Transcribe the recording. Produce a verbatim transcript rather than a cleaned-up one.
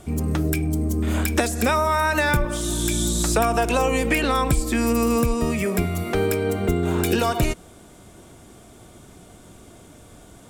There's no one else, all the glory belongs to you, Lord.